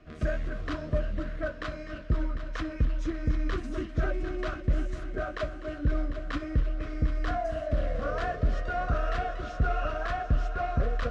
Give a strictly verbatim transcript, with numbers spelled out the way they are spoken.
Центр клуба, выходные тут чик-чик. Сейчас двадцать пятого мы люди.